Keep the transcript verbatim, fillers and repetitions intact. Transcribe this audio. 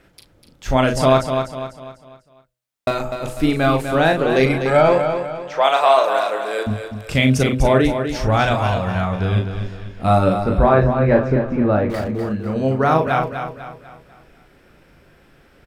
Trying to talk, talk, talk, talk, talk, talk. Uh, a female friend, a lady bro, trying to holler at her, dude. Came to the party, trying to holler now, dude. Uh, surprisingly, I got to the like more normal route out.